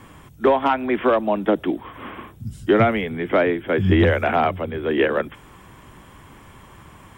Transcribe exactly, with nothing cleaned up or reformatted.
don't hang me for a month or two. You know what I mean? If I if I say a year and a half and it's a year and